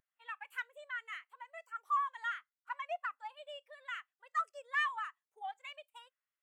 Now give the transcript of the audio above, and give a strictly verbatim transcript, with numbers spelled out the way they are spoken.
ไอ้หลอกไปทำที่มันอะทำไมไม่ทำพ่อมันล่ะทำไมไม่ปรับตัวให้ดีขึ้นล่ะไม่ต้องกินเหล้าอะผัวจะได้ไม่ทิ้ง